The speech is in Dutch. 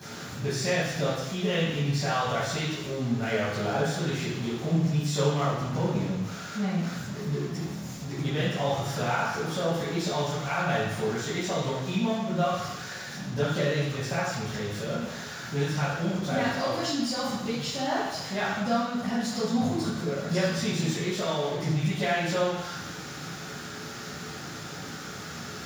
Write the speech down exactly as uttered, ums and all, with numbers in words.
besef dat iedereen in die zaal daar zit om naar jou te luisteren. Dus je, je komt niet zomaar op een podium. Nee. De, de, de, je bent al gevraagd of zo, of er is al zo'n aanleiding voor. Dus er is al door iemand bedacht dat jij deze prestatie moet geven. Dus het gaat ongetwijfeld. Ja, ook als je het zelf gepitcht hebt, ja. dan hebben ze dat wel goedgekeurd. Ja, precies. Dus er is al, het is niet dat jij zo